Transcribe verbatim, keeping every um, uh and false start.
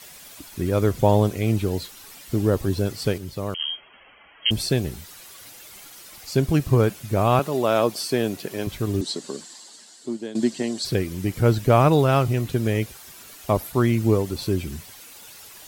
the other fallen angels who represent Satan's army, from sinning. Simply put, God allowed sin to enter Lucifer, who then became Satan, because God allowed him to make a free will decision.